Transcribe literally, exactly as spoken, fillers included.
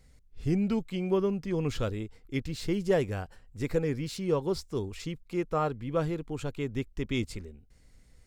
হিন্দু কিংবদন্তি অনুসারে, এটি সেই জায়গা যেখানে ঋষি অগস্ত্য শিবকে তাঁর বিবাহের পোশাকে দেখতে পেয়েছিলেন।